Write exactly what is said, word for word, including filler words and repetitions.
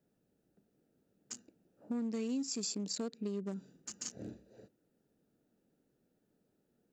хонда инси семьсот либо